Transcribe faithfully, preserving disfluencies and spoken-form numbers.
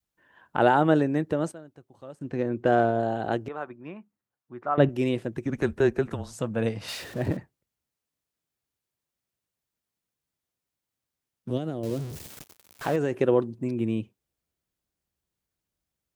على أمل إن أنت مثلًا أنت تكون خلاص أنت أنت هتجيبها بجنيه ويطلع لك جنيه، فأنت كده كلت كلت بطاطساية ببلاش. وأنا والله حاجة زي كده برضه اتنين جنيه.